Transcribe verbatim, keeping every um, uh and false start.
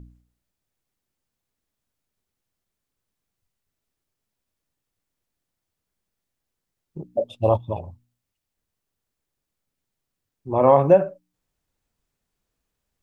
بصراحة مرة واحدة.